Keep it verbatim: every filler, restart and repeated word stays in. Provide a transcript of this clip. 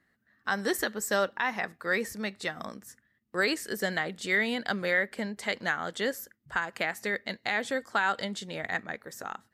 On this episode, I have Grace McJones. Grace is a Nigerian-American technologist, podcaster, and Azure cloud engineer at Microsoft.